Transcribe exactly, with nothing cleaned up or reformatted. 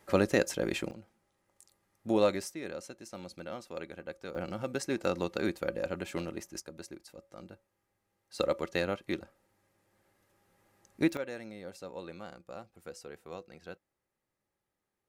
Kvalitetsrevision. Bolagets styrelse tillsammans med de ansvariga redaktörerna har beslutat att låta utvärdera det journalistiska beslutsfattande. Så rapporterar Yle. Utvärderingen görs av Olli Mäenpää, professor i förvaltningsrätt.